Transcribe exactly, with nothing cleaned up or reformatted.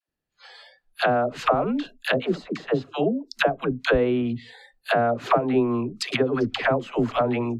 uh, fund. Uh, if successful, that would be uh, funding together with council funding